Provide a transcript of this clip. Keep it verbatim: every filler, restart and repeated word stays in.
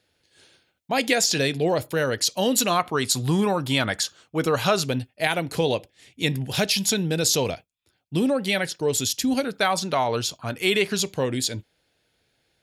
My guest today, Laura Frerichs, owns and operates Loon Organics with her husband, Adam Kulip, in Hutchinson, Minnesota. Loon Organics grosses two hundred thousand dollars on eight acres of produce and